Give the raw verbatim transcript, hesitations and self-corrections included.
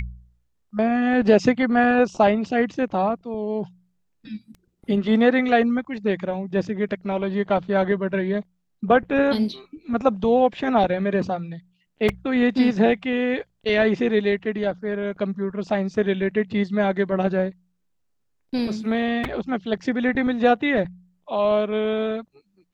मैं जैसे कि मैं साइंस साइड से था, तो हम्म, इंजीनियरिंग लाइन में कुछ देख रहा हूँ, जैसे कि टेक्नोलॉजी काफ़ी आगे बढ़ रही है। बट हाँ जी। मतलब दो ऑप्शन आ रहे हैं मेरे सामने। एक तो ये हम्म। चीज़ है कि एआई से रिलेटेड या फिर कंप्यूटर साइंस से रिलेटेड चीज़ में आगे बढ़ा जाए। हम्म। उसमें उसमें फ्लेक्सिबिलिटी मिल जाती है, और